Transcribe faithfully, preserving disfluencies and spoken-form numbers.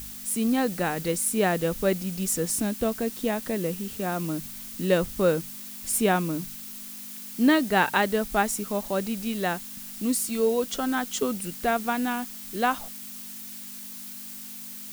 si nye ga ɖe sia ɖe ƒe ɖiɖi sesẽtɔ kekeake le xixea me le ƒe sia me. Ne ga aɖe ƒe asixɔxɔ ɖiɖi la, nu siwo wotsɔna tso duta vana la